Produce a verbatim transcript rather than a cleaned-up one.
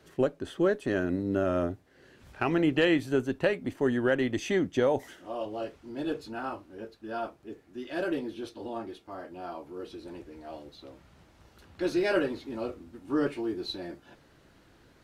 Flick the switch, and uh, how many days does it take before you're ready to shoot, Joe? Oh, like minutes now. It's yeah. It, the editing is just the longest part now versus anything else. So, because the editing's, you know, virtually the same.